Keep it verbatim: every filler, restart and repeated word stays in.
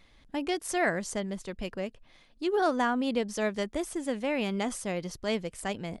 "My good sir," said Mister Pickwick, "you will allow me to observe that this is a very unnecessary display of excitement.